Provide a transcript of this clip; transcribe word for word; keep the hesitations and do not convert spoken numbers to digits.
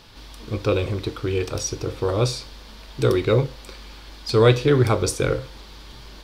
and telling him to create a sitter for us. There we go. So right here we have a sitter.